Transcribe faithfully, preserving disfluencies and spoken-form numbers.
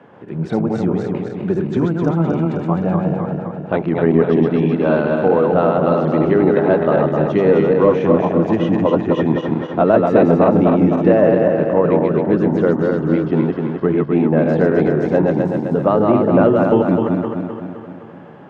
So with Zurich, visit zurich dot I E to find out more. Thank you very much indeed uh, for that. As you've been hearing in the headlines, the jailed Russian opposition politician Alexei Navalny is dead, according to the prison service of the region where he's been uh, serving as Senate. Navalny, now spoken